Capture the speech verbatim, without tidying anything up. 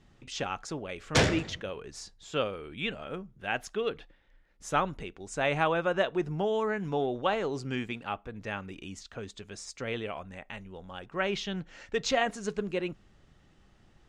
sharks away from beachgoers. So, you know, that's good. Some people say, however, that with more and more whales moving up and down the east coast of Australia on their annual migration, the chances of them getting